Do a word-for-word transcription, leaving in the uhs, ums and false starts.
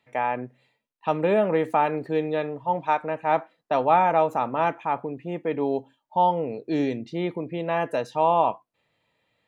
การทำเรื่องรีฟันคืนเงินห้องพักนะครับแต่ว่าเราสามารถพาคุณพี่ไปดูห้องอื่นที่คุณพี่น่าจะชอบ